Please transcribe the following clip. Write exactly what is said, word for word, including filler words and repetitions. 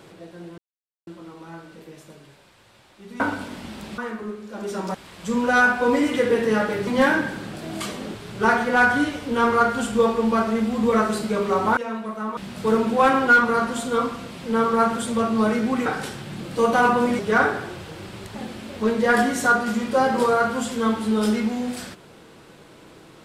dengan penambahan T P S tadi. Itu yang perlu kami sampaikan. Jumlah pemilih D P T H P T-nya laki-laki enam ratus dua puluh empat ribu dua ratus tiga puluh delapan, yang pertama perempuan enam ratus empat puluh lima ribu, total pemilih menjadi satu juta dua ratus enam puluh sembilan ribu